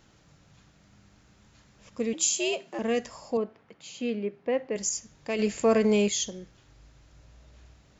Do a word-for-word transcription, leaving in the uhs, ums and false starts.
включи ред хот чили пеперс калифорникейшн